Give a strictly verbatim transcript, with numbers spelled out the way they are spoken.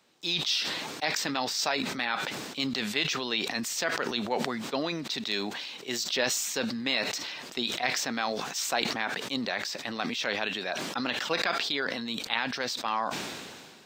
each X M L sitemap individually and separately, what we're going to do is just submit the X M L sitemap index. And let me show you how to do that. I'm going to click up here in the address bar